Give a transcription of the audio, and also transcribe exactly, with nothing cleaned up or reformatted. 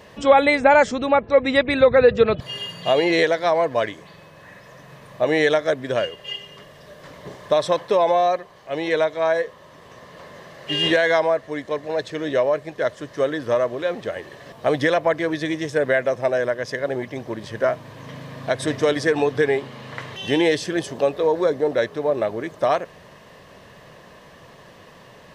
চুয়াল্লিশ ধারা শুধুমাত্র বিজেপির লোকেদের জন্য। আমি এই এলাকা আমার বাড়ি, আমি এলাকার বিধায়ক, তা সত্ত্বেও আমার আমি এলাকায় কিছু জায়গা আমার পরিকল্পনা ছিল যাওয়ার, কিন্তু একশো চুয়াল্লিশ ধারা বলে আমি যাইনি। আমি জেলা পার্টি অফিসে গেছি, সেটা বেড়াটা থানা এলাকা, সেখানে মিটিং করি, সেটা একশো চুয়াল্লিশের মধ্যে নেই। যিনি এসেছিলেন সুকান্তবাবু, একজন দায়িত্ববান নাগরিক, তার